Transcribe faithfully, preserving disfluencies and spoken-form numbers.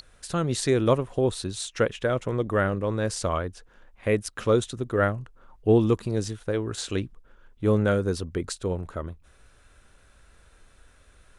This time you see a lot of horses stretched out on the ground on their sides, heads close to the ground, all looking as if they were asleep. You'll know there's a big storm coming.